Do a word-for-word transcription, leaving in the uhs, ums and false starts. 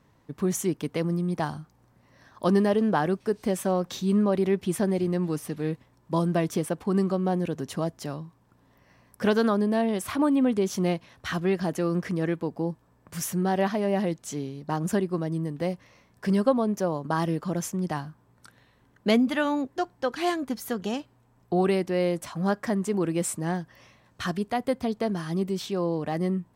볼 수 있기 때문입니다. 어느 날은 마루 끝에서 긴 머리를 빗어내리는 모습을 먼 발치에서 보는 것만으로도 좋았죠. 그러던 어느 날 사모님을 대신해 밥을 가져온 그녀를 보고 무슨 말을 하여야 할지 망설이고만 있는데 그녀가 먼저 말을 걸었습니다. 맨드롱 똑똑 하양 듭속에 오래돼 정확한지 모르겠으나 밥이 따뜻할 때 많이 드시오라는